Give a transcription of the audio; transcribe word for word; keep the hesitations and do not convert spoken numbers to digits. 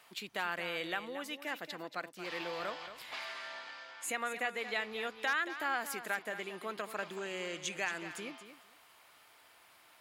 citare la musica, facciamo partire loro. Siamo a metà degli anni ottanta, si tratta dell'incontro fra due giganti.